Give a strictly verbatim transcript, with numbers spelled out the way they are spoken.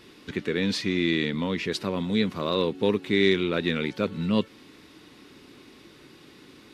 Que Terenci Moix estaba muy enfadado porque la Generalitat no